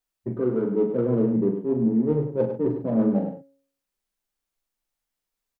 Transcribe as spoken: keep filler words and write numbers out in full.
L'école de Cavalerie de Saumur porte son nom.